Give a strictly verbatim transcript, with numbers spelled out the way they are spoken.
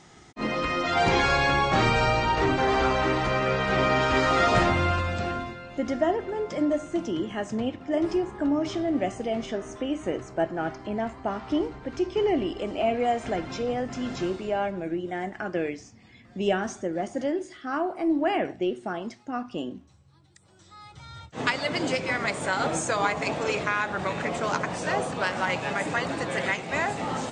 The development in the city has made plenty of commercial and residential spaces, but not enough parking, particularly in areas like J L T, J B R, Marina and others. We asked the residents how and where they find parking. I live in J B R myself, so I thankfully have remote control access, but like my friends, it's a nightmare.